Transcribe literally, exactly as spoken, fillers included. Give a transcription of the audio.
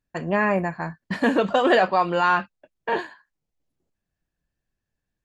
ผัดง่ายนะคะเพิ่มระดับความรัก